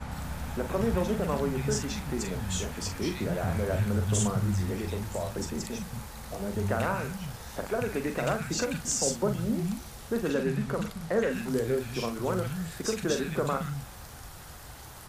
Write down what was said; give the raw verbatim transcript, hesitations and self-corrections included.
La première journée qu'elle m'a envoyé ça, c'est que j'ai fait, puis elle m'a sûrement dit qu'il y avait quelque chose qui se passait. On a un décalage. Fait que là, avec le décalage, c'est comme si son bas de nuit, là, je l'avais vu comme elle, elle voulait, là, je suis rendu loin, là. C'est comme si je l'avais vu comment